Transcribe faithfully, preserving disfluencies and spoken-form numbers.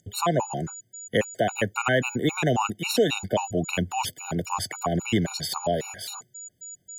sanomaan, että, että näiden nimenomaan isojen kaupunkien postiaineet lasketaan viimeisessä vaiheessa.